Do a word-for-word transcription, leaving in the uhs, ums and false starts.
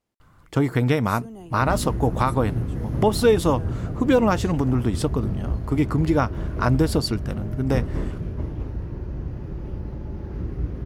저기 굉장히 많, 많았었고 과거에는 버스에서 흡연을 하시는 분들도 있었거든요. 그게 금지가 안 됐었을 때는. 근데